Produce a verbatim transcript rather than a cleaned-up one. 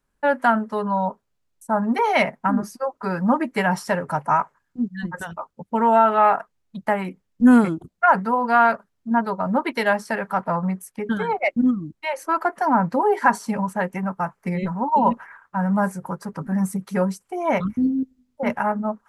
タルタントのさんで、あの、うん。すごく伸びてらっしゃる方、はいはいはい。なんですか、フォロワーがいたり、うん。が動画などが伸びてらっしゃる方を見つけて、はい。うん。で、そういう方がどういう発信をされているのかっていうえのを、ー、あの、まずこう、ちょっと分析をして、うん。で、あの、